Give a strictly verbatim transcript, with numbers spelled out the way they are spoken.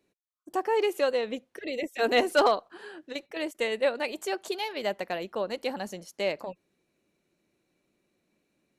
高いですよね。びっくりですよね。そう。びっくりして。でも、なんか一応記念日だったから行こうねっていう話にして、こ